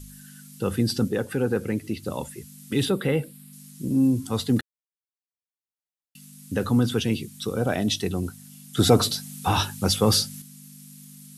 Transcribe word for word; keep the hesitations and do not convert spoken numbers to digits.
Da findest du einen Bergführer, der bringt dich da auf. Ist okay. Hast du im Da kommen wir jetzt wahrscheinlich zu eurer Einstellung. Du sagst, ah, was, was?